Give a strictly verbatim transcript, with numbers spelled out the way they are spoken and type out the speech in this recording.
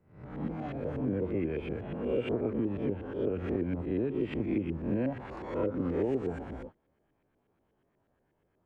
Как видите, совсем и эти четыре дня одного.